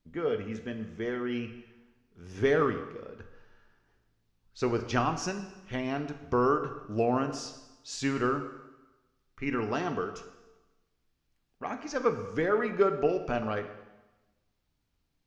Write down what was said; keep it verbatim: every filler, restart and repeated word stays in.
good. He's been very, very good. So with Johnson, Hand, Bird, Lawrence, Suter, Peter Lambert, Rockies have a very good bullpen right